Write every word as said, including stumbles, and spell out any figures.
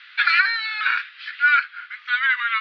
Sapeva